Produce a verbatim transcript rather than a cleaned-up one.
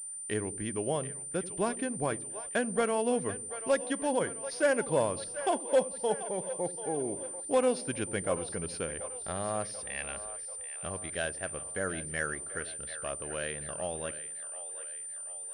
It'll be the one that's black and white and red all over, like your boy, Santa Claus. Ho, ho, ho, ho, ho, ho. What else did you think I was going to say? Ah, Santa. I hope you guys have a very Merry Christmas, by the way, and they're all like